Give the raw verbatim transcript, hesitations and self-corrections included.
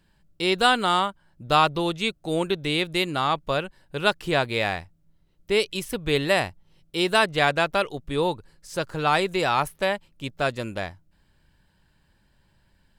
एह्‌दा नांऽ दादोजी कोंडदेव दे नांऽ पर रक्खेआ गेआ ऐ ते इस बेल्लै एह्‌दा जैदातर उपयोग सखलाई दे आस्तै कीता जंदा ऐ।